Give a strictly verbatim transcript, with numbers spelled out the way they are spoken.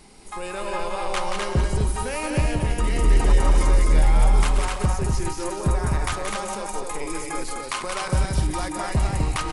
But I treat you like my